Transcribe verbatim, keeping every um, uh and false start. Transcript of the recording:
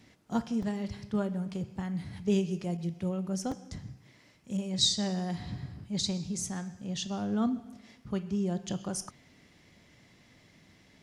akivel tulajdonképpen végig együtt dolgozott, és, és én hiszem és vallom, hogy díjat csak az